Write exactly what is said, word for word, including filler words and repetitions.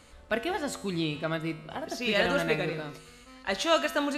Per què vas escollir, que m'has dit? Ara t'explicaré una anècdota. Això, aquesta música